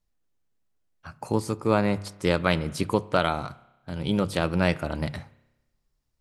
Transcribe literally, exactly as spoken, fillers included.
あ、高速はね、ちょっとやばいね。事故ったら、あの、命危ないからね。